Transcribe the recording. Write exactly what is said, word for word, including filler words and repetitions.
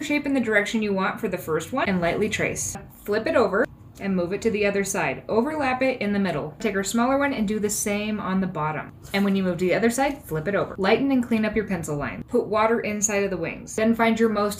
shape in the direction you want for the first one and lightly trace. Flip it over and move it to the other side. Overlap it in the middle. Take our smaller one and do the same on the bottom. And when you move to the other side, flip it over. Lighten and clean up your pencil line. Put water inside of the wings. Then find your most